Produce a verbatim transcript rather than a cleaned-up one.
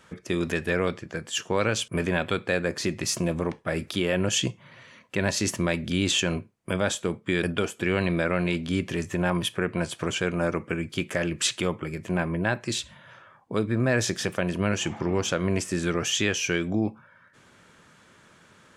τη ουδετερότητα της χώρας με δυνατότητα ένταξή της στην Ευρωπαϊκή Ένωση και ένα σύστημα εγγυήσεων με βάση το οποίο εντός τριών ημερών οι εγγυήτριες δυνάμεις πρέπει να της προσφέρουν αεροπορική κάλυψη και όπλα για την άμυνά της, ο επιμέρες εξαφανισμένος υπουργός αμήνης της Ρωσίας Σοϊγκού